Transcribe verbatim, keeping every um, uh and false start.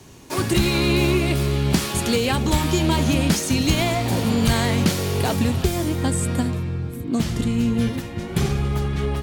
Внутри, склей обломки моей вселенной, каплю веры оставь внутри.